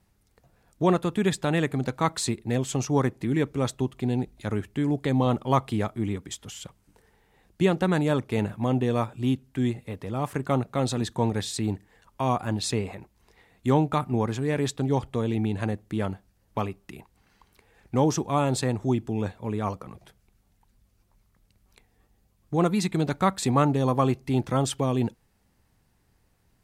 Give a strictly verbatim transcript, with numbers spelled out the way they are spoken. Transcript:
Vuonna tuhatyhdeksänsataaneljäkymmentäkaksi Nelson suoritti ylioppilastutkinnon ja ryhtyi lukemaan lakia yliopistossa. Pian tämän jälkeen Mandela liittyi Etelä-Afrikan kansalliskongressiin A N C:hen, jonka nuorisojärjestön johtoelimiin hänet pian valittiin. Nousu A N C:n huipulle oli alkanut. Vuonna tuhatyhdeksänsataaviisikymmentäkaksi Mandela valittiin Transvaalin